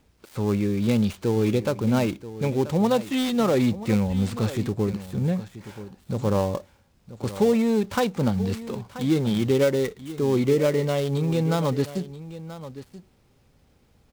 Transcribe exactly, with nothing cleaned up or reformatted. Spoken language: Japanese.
そういう家に人を入れたくない。でもこう友達ならいいっていうのが難しいところですよね。だからそういうタイプなんですと、家に入れられ人を入れられない人間なのです